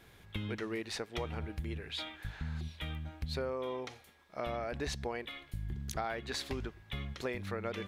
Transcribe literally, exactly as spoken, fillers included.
with a radius of one hundred meters. So uh, at this point, I just flew the plane for another